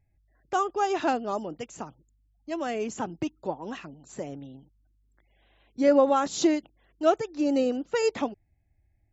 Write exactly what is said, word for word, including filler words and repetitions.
當歸向我們的神，因為神必廣行赦免。耶和華說：我的意念非同